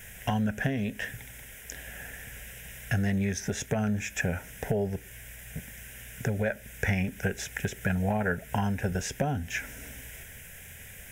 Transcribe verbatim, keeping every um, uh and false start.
on the paint and then use the sponge to pull the, the wet paint that's just been watered onto the sponge.